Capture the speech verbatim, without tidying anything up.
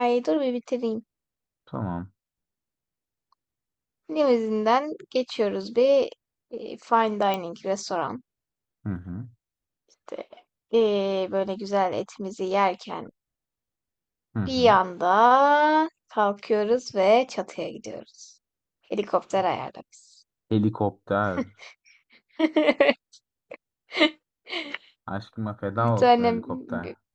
Ay dur bir bitireyim. Tamam. Limuzinden geçiyoruz bir e, fine dining restoran. Hı hı. İşte, e, böyle güzel etimizi yerken Hı bir hı. anda kalkıyoruz ve çatıya gidiyoruz. Helikopter ayarlamış. Helikopter. Aşkıma Bir feda olsun tane helikopter.